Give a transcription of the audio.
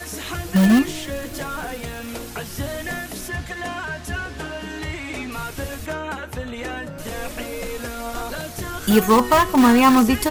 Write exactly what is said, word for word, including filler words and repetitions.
Y ropa, como habíamos dicho,